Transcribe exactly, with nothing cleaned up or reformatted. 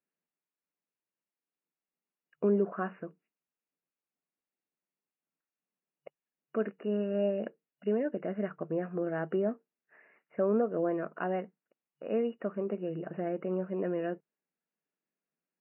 Un lujazo. Porque primero que te hace las comidas muy rápido. Segundo que bueno, a ver, he visto gente que, o sea, he tenido gente a mi alrededor